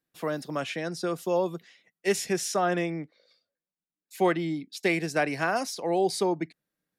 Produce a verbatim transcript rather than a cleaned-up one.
for Intermarché and so forth, is his signing for the status that he has, or also because